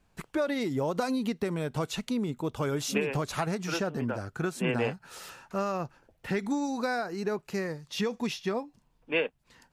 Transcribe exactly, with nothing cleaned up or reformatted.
특별히 여당이기 때문에 더 책임이 있고 더 열심히 네, 더 잘 해주셔야 그렇습니다. 됩니다. 그렇습니다. 어, 대구가 이렇게 지역구시죠? 네.